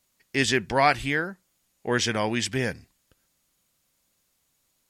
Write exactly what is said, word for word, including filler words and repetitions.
Is it brought here, or has it always been?